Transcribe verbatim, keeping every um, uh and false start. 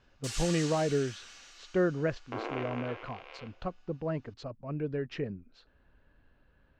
The Pony Riders stirred restlessly on their cots and tucked the blankets up under their chins.